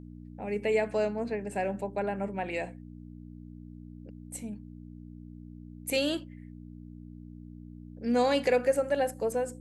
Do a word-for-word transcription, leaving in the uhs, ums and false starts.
Ahorita ya podemos regresar un poco a la normalidad. Sí. Sí, no, y creo que son de las cosas